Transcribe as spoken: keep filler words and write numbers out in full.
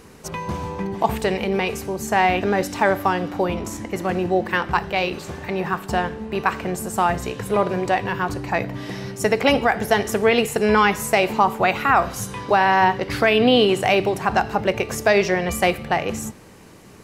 Often inmates will say the most terrifying point is when you walk out that gate and you have to be back in society, because a lot of them don't know how to cope. So the Clink represents a really sort of nice, safe halfway house where the trainee is able to have that public exposure in a safe place.